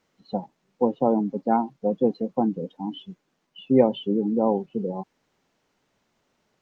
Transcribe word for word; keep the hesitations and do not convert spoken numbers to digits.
小或效用不佳，则这些患者常使需要使用药物治疗。